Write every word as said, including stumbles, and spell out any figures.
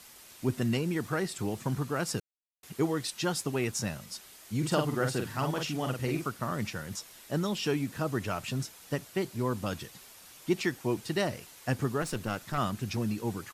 with the Name Your Price tool from Progressive. It works just the way it sounds. You tell Progressive how much you want to pay for car insurance, and they'll show you coverage options that fit your budget. Get your quote today at progressive dot com to join the over